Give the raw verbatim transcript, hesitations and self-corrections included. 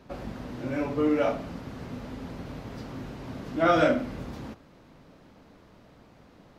and it'll boot up. Now then,